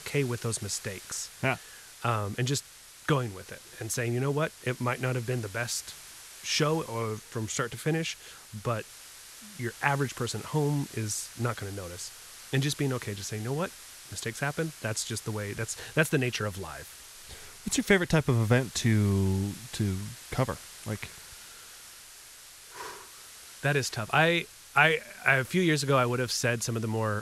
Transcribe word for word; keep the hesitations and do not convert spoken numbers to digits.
okay with those mistakes. Yeah. Um, and just going with it and saying, you know what, it might not have been the best show or from start to finish, but your average person at home is not going to notice. And just being okay, just saying, you know what, mistakes happen. That's just the way, that's that's the nature of live. What's your favorite type of event to to cover? Like, that is tough. I, I, I a few years ago, I would have said some of the more